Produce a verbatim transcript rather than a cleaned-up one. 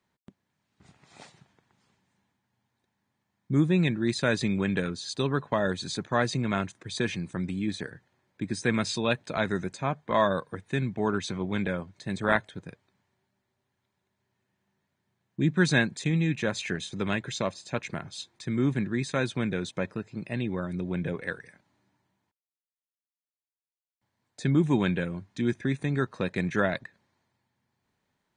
Moving and resizing windows still requires a surprising amount of precision from the user, because they must select either the top bar or thin borders of a window to interact with it. We present two new gestures for the Microsoft Touch Mouse to move and resize windows by clicking anywhere in the window area. To move a window, do a three-finger click and drag.